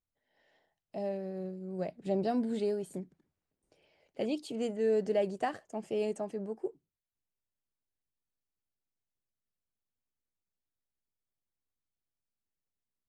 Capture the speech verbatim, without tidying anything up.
Euh, ouais, j'aime bien bouger aussi. T'as dit que tu faisais de, de la guitare, t'en fais, t'en fais beaucoup?